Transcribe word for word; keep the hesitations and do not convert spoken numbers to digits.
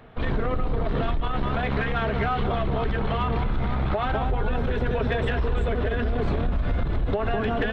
Χρόνο μπροστά μας μέχρι αργά το απόγευμα. Πάρα πολλές τις υποσχέσεις συμμετοχές, μοναδικές.